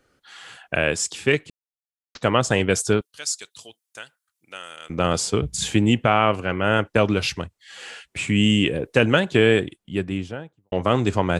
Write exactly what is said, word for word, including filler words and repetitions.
Euh, ce qui fait que tu commences à investir presque trop de temps dans, dans ça. Tu finis par vraiment perdre le chemin. Puis, euh, tellement qu'il y a des gens qui vont vendre des formations